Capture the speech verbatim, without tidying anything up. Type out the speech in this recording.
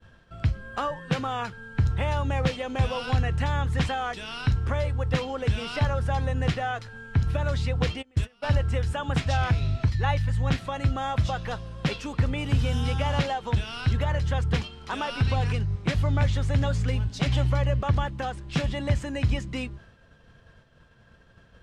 Oh, Lamar, Hail Mary, your marijuana times is hard. Pray with the hooligan, shadows all in the dark. Fellowship with demons and relatives, I'm a star. Life is one funny motherfucker. A true comedian, you gotta love him, you gotta trust him. I might be bugging, infomercials and no sleep. Introverted by my thoughts, children listen, it gets deep.